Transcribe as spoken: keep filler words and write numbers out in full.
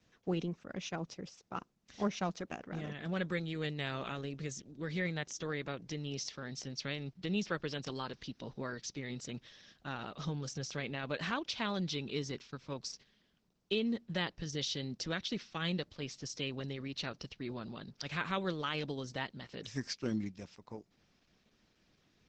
waiting for a shelter spot or shelter bed, rather. Yeah, I want to bring you in now, Ali, because we're hearing that story about Denise, for instance, right? And Denise represents a lot of people who are experiencing uh, homelessness right now. But how challenging is it for folks in that position to actually find a place to stay when they reach out to three one one? Like, how, how reliable is that method? It's extremely difficult.